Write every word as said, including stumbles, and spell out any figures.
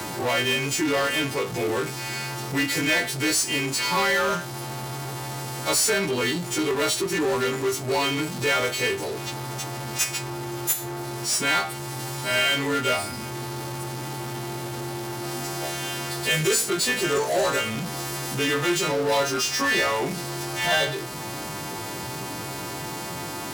right into our input board. We connect this entire assembly to the rest of the organ with one data cable. Snap, and we're done. In this particular organ, the original Rogers Trio had